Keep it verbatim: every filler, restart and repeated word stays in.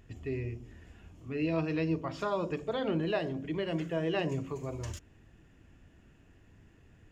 Este, mediados del año pasado, temprano en el año, primera mitad del año fue cuando